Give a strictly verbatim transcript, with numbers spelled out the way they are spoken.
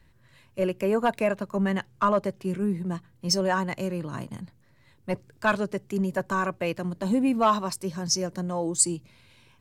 Eli joka kerta, kun me aloitettiin ryhmä, niin se oli aina erilainen. Me kartoitettiin niitä tarpeita, mutta hyvin vahvastihan sieltä nousi